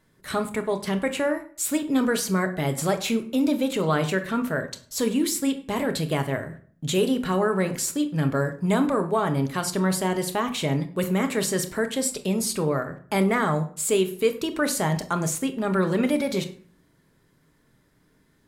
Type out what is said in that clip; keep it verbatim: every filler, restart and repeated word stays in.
Comfortable temperature? Sleep Number smart beds let you individualize your comfort, so you sleep better together. J D Power ranks Sleep Number number one in customer satisfaction with mattresses purchased in-store. And now, save fifty percent on the Sleep Number limited edition.